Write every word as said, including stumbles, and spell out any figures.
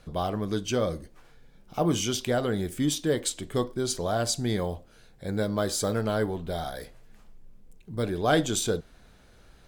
the bottom of the jug. I was just gathering a few sticks to cook this last meal, and then my son and I will die." But Elijah said,